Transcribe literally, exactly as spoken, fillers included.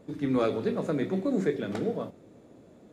Tout ce qu'il me racontait, mais enfin, mais pourquoi vous faites l'amour?